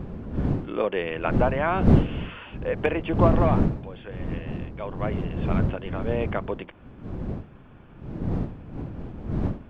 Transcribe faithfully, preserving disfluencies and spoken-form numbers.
lore landarea. E, perritxuko arroa, pues, e, gaur bai, zalantzarik gabe, kanpotik